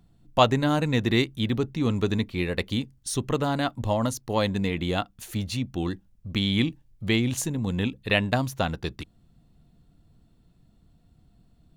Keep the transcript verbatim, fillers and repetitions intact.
പതിനാറിനെതിരെ ഇരുപത്തിയൊൻപതിന് കീഴടക്കി സുപ്രധാന ബോണസ് പോയിന്റ് നേടിയ ഫിജി പൂൾ ബിയിൽ വെയിൽസിന് മുന്നിൽ രണ്ടാം സ്ഥാനത്തെത്തി.